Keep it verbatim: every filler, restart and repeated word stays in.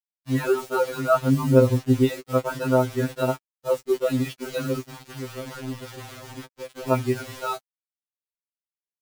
ಎರಡು ಸಾವಿರದ ಹನ್ನೊಂದರ ಹೊತ್ತಿಗೆ ಪ್ರಪಂಚದಾದ್ಯಂತ ಪ್ರಸ್ತುತ ಎಷ್ಟು ಜನರು ಸೋಂಕಿಗೆ ಪ್ರಮಾಣೀಕರಿಸಿರಲಿಲ್ಲ.